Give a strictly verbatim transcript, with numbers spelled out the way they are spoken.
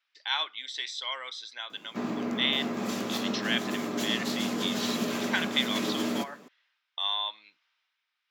out. Yusei Saros is now the number one man. Uh, they drafted him in fantasy. He's, he's kind of paid off so far. Um,